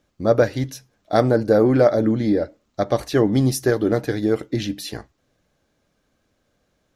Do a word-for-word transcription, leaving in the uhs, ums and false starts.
Mabahith Amn al-Dawla al-Ouliya appartient au ministère de l'Intérieur égyptien.